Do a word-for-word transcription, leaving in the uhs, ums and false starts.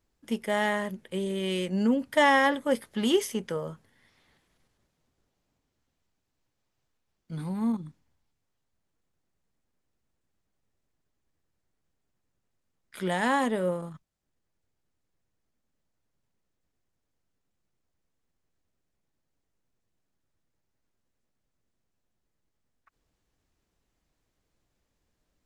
eh, nunca algo explícito. No, claro.